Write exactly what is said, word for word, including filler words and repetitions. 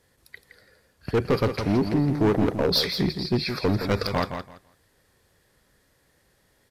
Reparaturen wurden ausschließlich von Vertrag.